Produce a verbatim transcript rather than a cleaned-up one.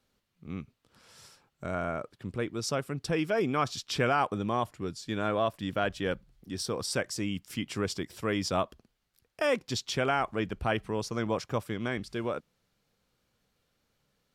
Mm. Uh, complete with a sofa and T V. Nice, just chill out with them afterwards. You know, after you've had your your sort of sexy futuristic threes up, eh, just chill out, read the paper or something, watch Coffee and Memes, do what.